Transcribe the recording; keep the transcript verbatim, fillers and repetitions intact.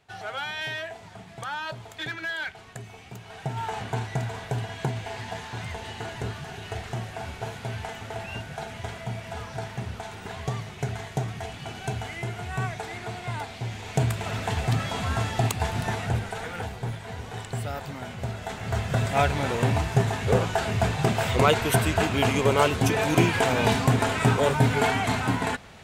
Sampai empat ini menit. आठ minute हो हमारी कुश्ती की वीडियो बना ली पूरी और